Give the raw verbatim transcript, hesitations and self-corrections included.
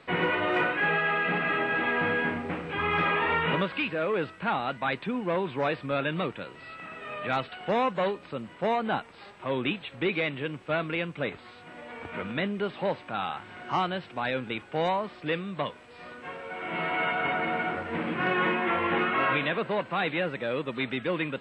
The Mosquito is powered by two Rolls-Royce Merlin motors. Just four bolts and four nuts hold each big engine firmly in place. Tremendous horsepower, harnessed by only four slim bolts. We never thought five years ago that we'd be building the